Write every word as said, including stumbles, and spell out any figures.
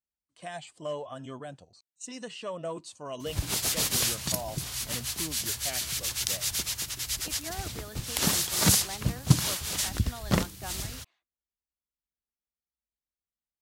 Cash flow on your rentals. See the show notes for a link to schedule your call and improve your cash flow today. If you're a real estate agent, lender, or professional in Montgomery,